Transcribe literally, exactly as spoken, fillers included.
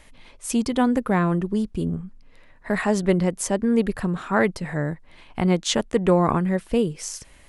seated on the ground weeping. Her husband had suddenly become hard to her and had shut the door on her face.